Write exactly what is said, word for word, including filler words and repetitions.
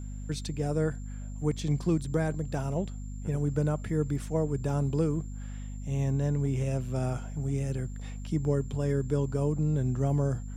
together, which includes Brad McDonald. You know, we've been up here before with Don Blue, and then we have uh, we had our keyboard player Bill Godin and drummer